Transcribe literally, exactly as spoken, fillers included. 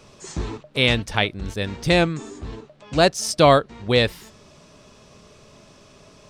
and Titans. And Tim, let's start with